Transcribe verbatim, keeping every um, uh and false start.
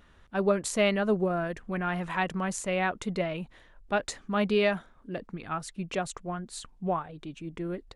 I won't say another word when I have had my say out today, but, my dear, let me ask you just once, why did you do it?